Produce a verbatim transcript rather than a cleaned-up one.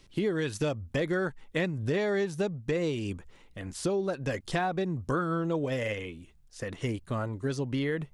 Here is the beggar, and there is the babe, and so let the cabin burn away, said Hacon Grizzlebeard.